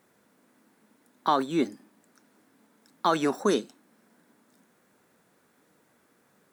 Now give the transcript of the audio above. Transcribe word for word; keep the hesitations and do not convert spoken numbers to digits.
奥运，奥运会。